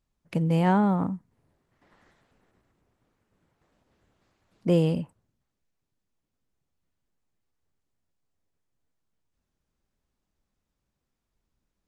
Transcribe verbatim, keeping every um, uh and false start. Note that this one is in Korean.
겠네요. 네.